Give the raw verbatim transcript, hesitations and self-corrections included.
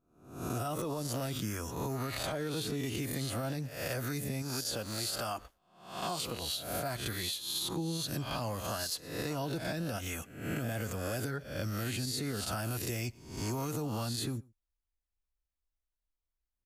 Without the ones like you, who work tirelessly to keep things running, everything would suddenly stop. Hospitals, factories, schools, and power plants, they all depend on you. No matter the weather, emergency, or time of day, you're the ones who